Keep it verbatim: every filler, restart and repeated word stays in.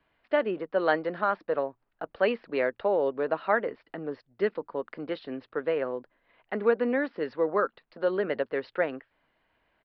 studied at the London hospital, a place we are told where the hardest and most difficult conditions prevailed, and where the nurses were worked to the limit of their strength.